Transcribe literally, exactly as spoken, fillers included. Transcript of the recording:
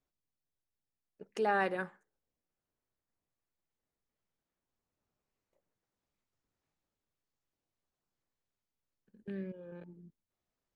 Claro. Mm,